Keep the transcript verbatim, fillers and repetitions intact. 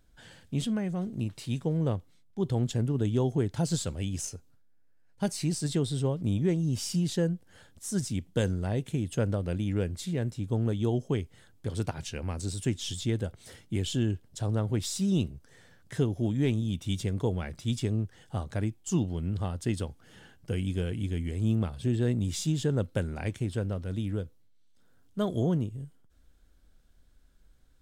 你是卖方，你提供了不同程度的优惠，它是什么意思？它其实就是说你愿意牺牲自己本来可以赚到的利润，既然提供了优惠，表示打折嘛，这是最直接的，也是常常会吸引客户愿意提前购买，提前啊给你注文哈这种的一个一个原因嘛。所以说你牺牲了本来可以赚到的利润。那我问你，